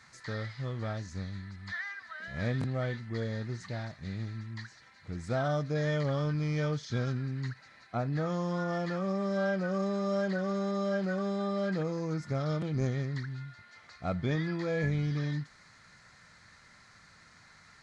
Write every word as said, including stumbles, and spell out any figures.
the horizon and right where the sky ends, 'cause out there on the ocean, I know, I know, I know, I know, I know, I know it's coming in. I've been waiting